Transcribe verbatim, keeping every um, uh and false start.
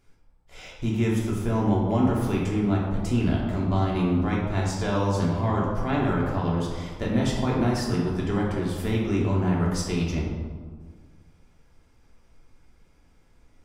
He gives the film a wonderfully dreamlike patina, combining bright pastels and hard primary colors that mesh quite nicely with the director's vaguely oniric staging.